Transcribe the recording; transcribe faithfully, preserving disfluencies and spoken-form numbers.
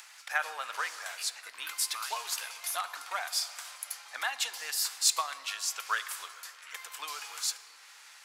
pedal and the brake pads. It needs to close them, not compress. Imagine this sponge is the brake fluid. If the fluid was